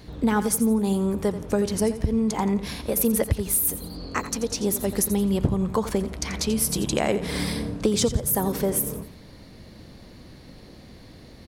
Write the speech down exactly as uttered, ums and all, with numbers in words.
Now this morning the road has opened and it seems that police activity is focused mainly upon Gothic Tattoo Studio. The shop itself is